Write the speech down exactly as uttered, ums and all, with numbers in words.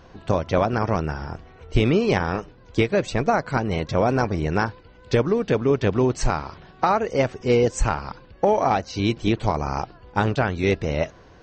to jawana rona timi yang gege pingda kane jawana bina w w w 叉 r f a 叉 org 地图了，按照粤北。